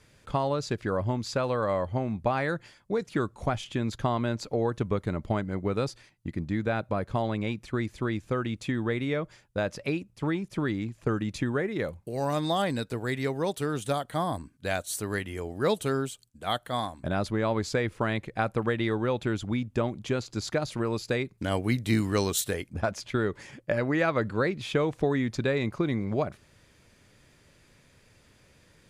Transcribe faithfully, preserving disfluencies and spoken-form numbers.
Call us if you're a home seller or a home buyer with your questions, comments, or to book an appointment with us. You can do that by calling eight three three, three two, radio. That's eight three three, three two, radio. Or online at the radio realtors dot com. That's the radio realtors dot com. And as we always say, Frank, at the Radio Realtors, we don't just discuss real estate. No, we do real estate. That's true. And we have a great show for you today, including what?